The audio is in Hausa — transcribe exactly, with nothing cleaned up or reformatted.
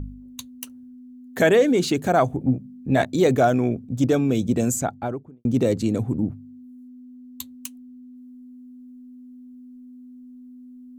Kare mai shekara hudu na iya gano gidan mai gidansa a rukunin gidaje na hudu.